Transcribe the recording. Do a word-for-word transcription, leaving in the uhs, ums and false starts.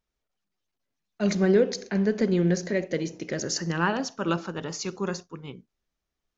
Els mallots han de tenir unes característiques assenyalades per la federació corresponent.